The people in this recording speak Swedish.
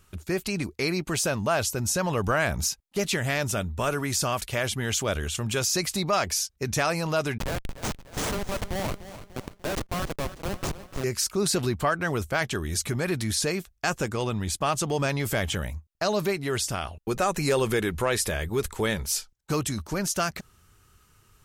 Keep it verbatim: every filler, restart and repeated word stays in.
fifty to eighty percent less than similar brands. Get your hands on buttery soft cashmere sweaters from just sixty bucks. Italian leather... Exclusively partner with factories committed to safe, ethical, and responsible manufacturing. Elevate your style without the elevated price tag with Quince. Go to quince dot com.